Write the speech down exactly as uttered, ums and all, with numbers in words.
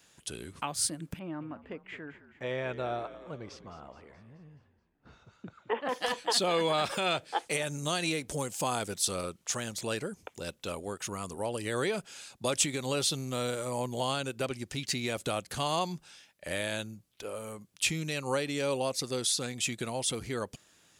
too. I'll send Pam a picture. And uh, let me smile here. So, uh, and ninety-eight point five, it's a translator that uh, works around the Raleigh area. But you can listen uh, online at W P T F dot com and uh, tune in radio, lots of those things. You can also hear a